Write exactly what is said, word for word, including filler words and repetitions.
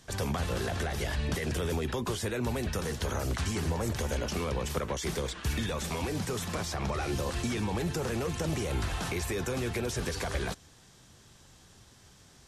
Tombado en la playa. Dentro de muy poco será el momento del turrón y el momento de los nuevos propósitos. Los momentos pasan volando y el momento Renault también. Este otoño que no se te escapen las...